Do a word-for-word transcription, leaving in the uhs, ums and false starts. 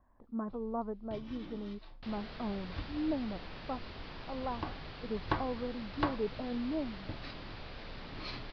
My beloved might usually my own name it, but alas, it is already yielded ere name.